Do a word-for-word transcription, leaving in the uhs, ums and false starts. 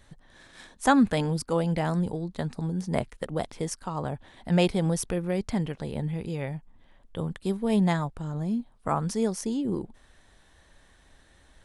Something was going down the old gentleman's neck that wet his collar, and made him whisper very tenderly in her ear, "Don't give way now, Polly. Phronsie'll see you."